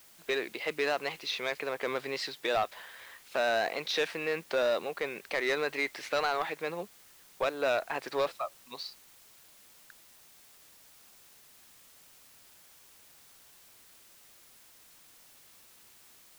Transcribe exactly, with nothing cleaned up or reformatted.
بيحب يلعب ناحيه الشمال كده مكان ما فينيسيوس بيلعب. فانت شايف ان انت ممكن كريال مدريد تستغنى عن واحد منهم ولا هتتوفق في النص؟